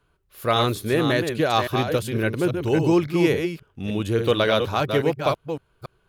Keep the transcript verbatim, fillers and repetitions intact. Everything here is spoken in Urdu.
فرانس نے میچ کے آخری دس منٹ میں دو گول کیے۔ مجھے تو لگا تھا کہ وہ